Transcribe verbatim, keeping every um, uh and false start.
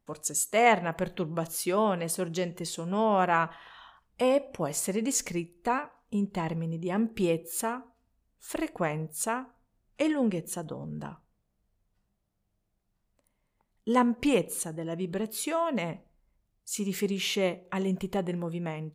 forza esterna, perturbazione, sorgente sonora, e può essere descritta in termini di ampiezza, frequenza e lunghezza d'onda. L'ampiezza della vibrazione si riferisce all'entità del movimento.